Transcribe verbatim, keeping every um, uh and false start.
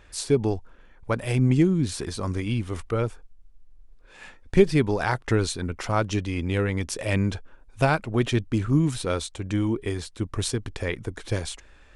Sybil, when a muse is on the eve of birth. Pitiable actors in a tragedy nearing its end, that which it behooves us to do is to precipitate the catastrophe.